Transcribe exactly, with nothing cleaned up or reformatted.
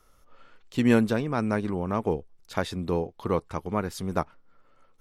김 위원장이 만나길 원하고 자신도 그렇다고 말했습니다.